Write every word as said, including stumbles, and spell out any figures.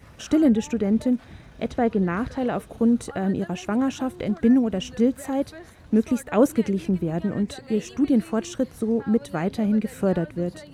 Stillende Studenten etwaige Nachteile aufgrund äh, ihrer Schwangerschaft, Entbindung oder Stillzeit möglichst ausgeglichen werden und ihr Studienfortschritt somit weiterhin gefördert wird.